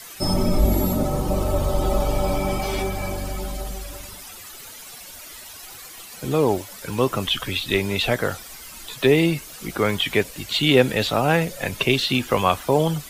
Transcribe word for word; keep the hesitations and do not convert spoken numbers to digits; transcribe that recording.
Hello and welcome to Crazy Danish Hacker. Today we're going to get the T M S I and K C from our phone